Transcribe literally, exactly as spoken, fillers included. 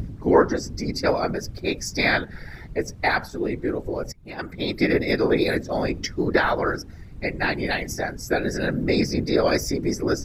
gorgeous detail on this cake stand. It's absolutely beautiful. It's hand painted in Italy, and it's only two dollars and ninety-nine cents. That is an amazing deal. I see these listed